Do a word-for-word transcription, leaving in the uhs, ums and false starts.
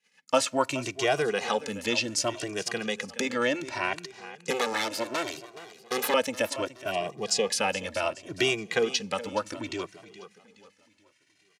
us working together to help envision something that's going to make a bigger impact in the lives of many. So I think that's what uh, what's so exciting about being a coach and about the work that we do.